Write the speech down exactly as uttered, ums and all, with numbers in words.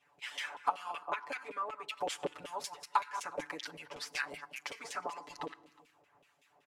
A aká by mala byť postupnosť, ak sa takéto niečo stane? Čo by sa malo potom